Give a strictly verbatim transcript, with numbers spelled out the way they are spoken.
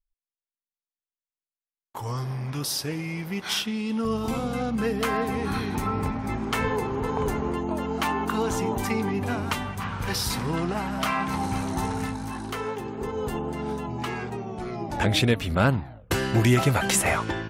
Quando sei vicino a me, così timida e sola. 당신의 비만 우리에게 맡기세요.